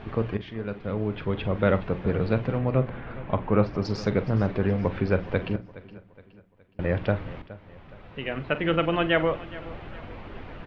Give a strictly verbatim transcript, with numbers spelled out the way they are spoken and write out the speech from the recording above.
és illetve úgy, hogyha berakta például az Ethereum-odat, akkor azt az összeget nem Ethereum-ba fizette ki. Érte? Igen, tehát igazából nagyjából